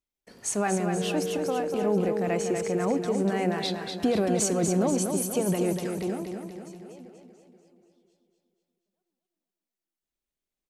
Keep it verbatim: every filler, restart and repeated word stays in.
С вами Анна Шустикова и рубрика российской науки «Знай наше». Первые на сегодня новости с тех далеких времен.